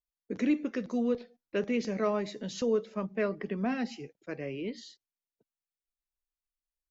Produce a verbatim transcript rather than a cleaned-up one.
Begryp ik it goed dat dizze reis in soart fan pelgrimaazje foar dy is?